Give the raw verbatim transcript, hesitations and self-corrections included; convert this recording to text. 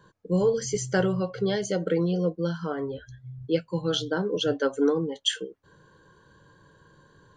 В голосі старого князя бриніло благання, якого Ждан уже давно не чув.